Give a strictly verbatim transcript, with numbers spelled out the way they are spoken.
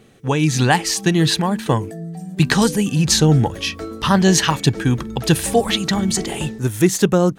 weighs less than your smartphone. Because they eat so much, pandas have to poop up to forty times a day. The Vistabel